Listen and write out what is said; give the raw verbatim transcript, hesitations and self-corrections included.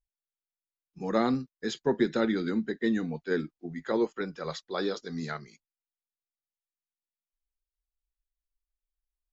Moran es propietario de un pequeño motel ubicado frente a las playas de Miami.